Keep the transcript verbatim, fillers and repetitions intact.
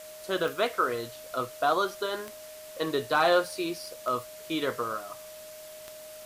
to the vicarage of Bellesdon in the Diocese of Peterborough.